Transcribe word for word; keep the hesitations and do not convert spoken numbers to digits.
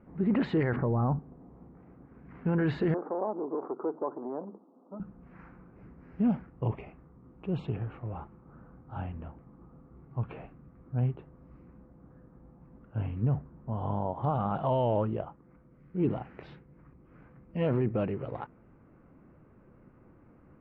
We could just sit here for a while. You want to just sit here for a while? We'll go for a quick walk in the end? Huh? Yeah, okay. Just sit here for a while. I know. Okay, right? I know. Oh, hi. Oh, yeah. Relax. Everybody relax.